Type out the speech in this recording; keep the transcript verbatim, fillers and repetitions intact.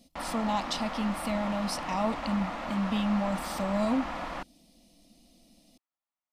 for not checking Theranos out and, and being more thorough.